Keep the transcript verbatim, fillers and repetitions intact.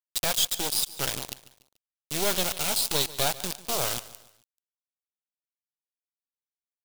attached to a spring. You are going to oscillate back and forth